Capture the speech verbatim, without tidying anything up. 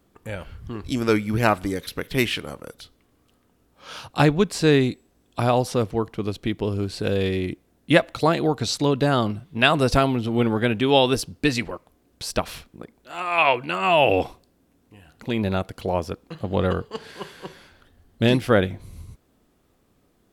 Yeah. Hmm. Even though you have the expectation of it. I would say, I also have worked with those people who say, yep, client work has slowed down. Now the time is when we're going to do all this busy work stuff. Like, oh, no. Yeah. Cleaning out the closet or whatever. Man, Freddie.